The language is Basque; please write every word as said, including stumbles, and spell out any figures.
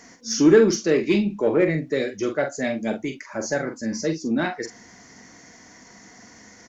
Zure usteekin koherente jokatzeagatik haserretzen zaizuna ez